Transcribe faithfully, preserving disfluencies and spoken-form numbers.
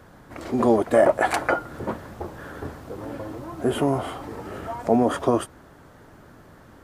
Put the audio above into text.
can go with that. This one's almost close.